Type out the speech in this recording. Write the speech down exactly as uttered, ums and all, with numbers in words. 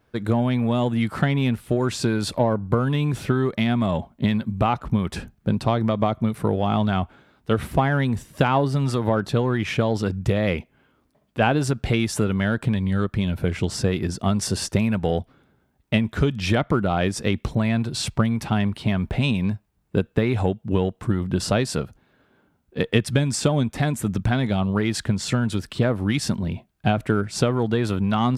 it going well. The Ukrainian forces are burning through ammo in Bakhmut. Been talking about Bakhmut for a while now. They're firing thousands of artillery shells a day. That is a pace that American and European officials say is unsustainable and could jeopardize a planned springtime campaign that they hope will prove decisive. It's been so intense that the Pentagon raised concerns with Kiev recently after several days of non